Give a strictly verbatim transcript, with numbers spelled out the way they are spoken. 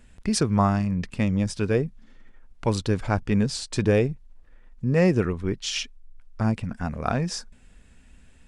Peace of mind came yesterday, positive happiness today, neither of which I can analyze.